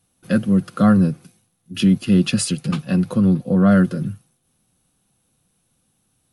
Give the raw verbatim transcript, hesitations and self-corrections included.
Edward Garnett, G. K. Chesterton, and Conall O'Riordan.